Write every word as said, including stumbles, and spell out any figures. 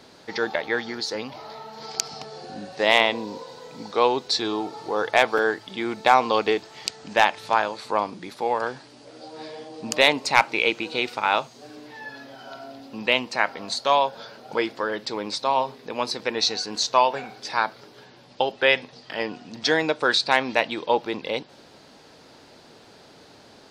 that you're using, then go to wherever you downloaded that file from before, then tap the A P K file, then tap install, wait for it to install. Then once it finishes installing, tap open, and during the first time that you open it,